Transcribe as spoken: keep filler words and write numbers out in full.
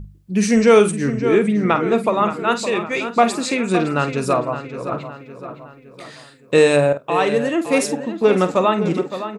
düşünce özgürlüğü, düşünce bilmem ne falan filan şey yapıyor. İlk başta şey üzerinden cezalandırıyorlar. Ee, ailelerin Facebook gruplarına falan girip